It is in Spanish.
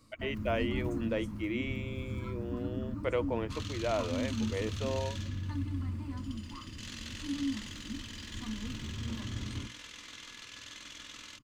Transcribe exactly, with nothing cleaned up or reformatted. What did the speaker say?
Ahí está ahí un daiquiri, un pero con eso cuidado, ¿eh? Porque eso